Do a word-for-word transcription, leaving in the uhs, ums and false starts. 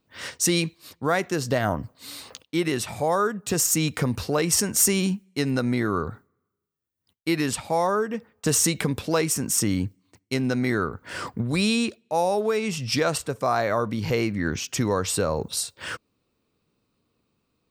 See, write this down. It is hard to see complacency in the mirror. It is hard to see complacency in the mirror. We always justify our behaviors to ourselves.